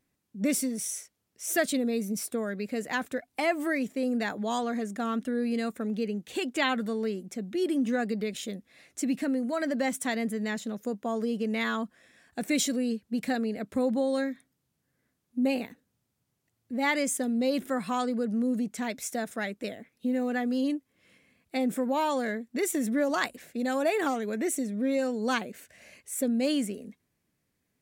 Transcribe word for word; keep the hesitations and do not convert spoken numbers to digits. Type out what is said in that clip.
this is such an amazing story because after everything that Waller has gone through, you know, from getting kicked out of the league to beating drug addiction to becoming one of the best tight ends in the National Football League and now officially becoming a Pro Bowler, man, that is some made-for-Hollywood movie type stuff right there. You know what I mean? And for Waller, this is real life. You know, it ain't Hollywood. This is real life. It's amazing.